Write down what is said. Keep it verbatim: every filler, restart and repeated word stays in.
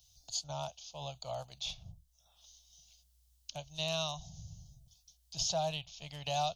It's not full of garbage. I've now decided, figured out